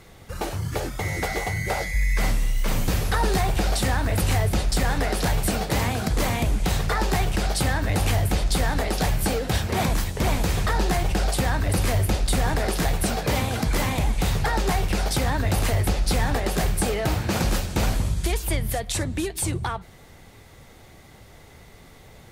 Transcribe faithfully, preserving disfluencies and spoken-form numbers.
A tribute to our